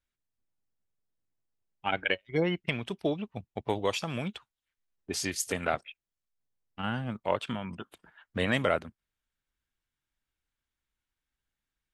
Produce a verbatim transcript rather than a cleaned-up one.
Agrega e tem muito público. O povo gosta muito desse stand-up. Ah, ótimo. Bem lembrado.